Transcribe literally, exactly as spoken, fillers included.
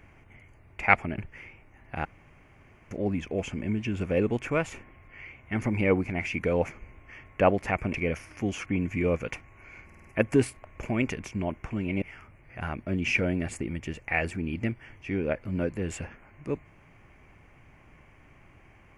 tap on it. Uh, all these awesome images available to us, and from here we can actually go off, double tap on to get a full screen view of it. At this point it's not pulling any, um, only showing us the images as we need them. So you'll note there's a,